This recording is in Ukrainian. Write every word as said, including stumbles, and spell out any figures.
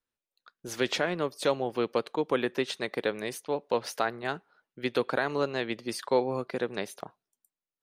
Звичайно, в цьому випадку політичне керівництво повстання відокремлене від військового керівництва.